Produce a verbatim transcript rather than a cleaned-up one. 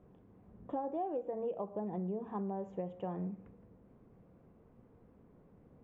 Claudia recently opened a new Hummus restaurant